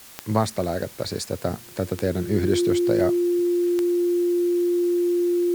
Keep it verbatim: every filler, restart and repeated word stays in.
vastalääkettä, siis tätä, tätä teidän yhdistystä ja